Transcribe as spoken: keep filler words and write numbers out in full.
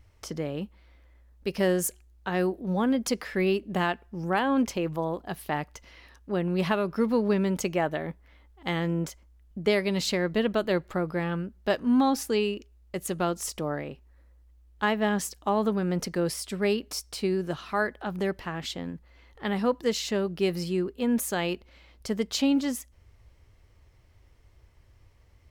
today because I wanted to create that round table effect when we have a group of women together and they're going to share a bit about their program, but mostly it's about story. I've asked all the women to go straight to the heart of their passion, and I hope this show gives you insight to the changes